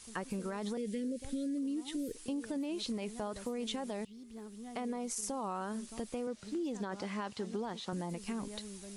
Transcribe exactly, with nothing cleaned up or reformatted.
I congratulated them upon the mutual inclination they felt for each other, and I saw that they were pleased not to have to blush on that account.